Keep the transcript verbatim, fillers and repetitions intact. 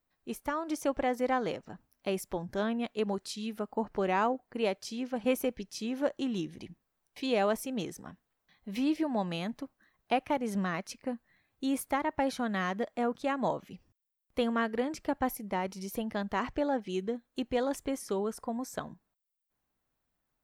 Está onde seu prazer a leva. É espontânea, emotiva, corporal, criativa, receptiva e livre. Fiel a si mesma. Vive o momento, é carismática e estar apaixonada é o que a move. Tem uma grande capacidade de se encantar pela vida e pelas pessoas como são.